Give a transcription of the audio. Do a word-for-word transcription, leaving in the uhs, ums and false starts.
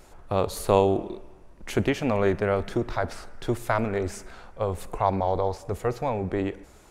Uh, so traditionally, there are two types, two families of crop models. The first one would be